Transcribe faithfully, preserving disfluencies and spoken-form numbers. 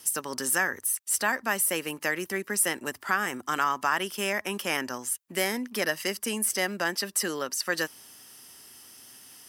irresistible desserts. Start by saving thirty-three percent with Prime on all body care and candles. Then get a fifteen stem bunch of tulips for just